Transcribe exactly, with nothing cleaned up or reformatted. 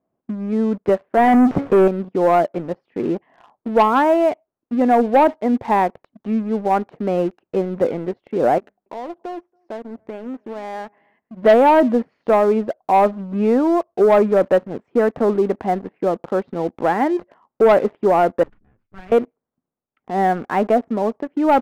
you different in your industry? Why, you know, what impact do you want to make in the industry? Like, all of those certain things where they are the stories of you or your business. Here it totally depends if you're a personal brand or if you are a business, right? Um, I guess most of you are